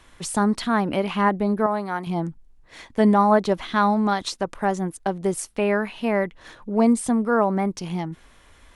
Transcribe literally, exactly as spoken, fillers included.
For some time it had been growing on him. The knowledge of how much the presence of this fair-haired, winsome girl meant to him.